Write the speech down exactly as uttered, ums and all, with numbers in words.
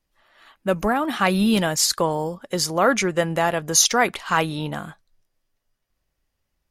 The brown hyena skull is larger than that of the striped hyena.